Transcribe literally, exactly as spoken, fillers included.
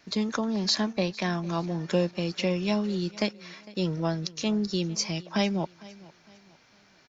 端供應商比較，我們具備最優異的營運經驗且規模